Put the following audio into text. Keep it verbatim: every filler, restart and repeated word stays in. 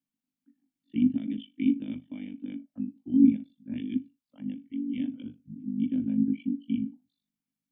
Zehn Tage später feierte Antonias Welt seine Premiere in den niederländischen Kinos.